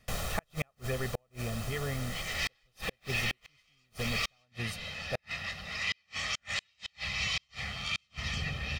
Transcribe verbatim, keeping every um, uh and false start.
catching up with everybody and hearing the perspectives of the issues and the challenges that